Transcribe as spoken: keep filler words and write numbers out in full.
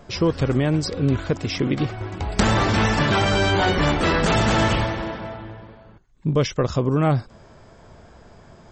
شو ترمنځ نښتې شوې دي. بشپړ خبرونه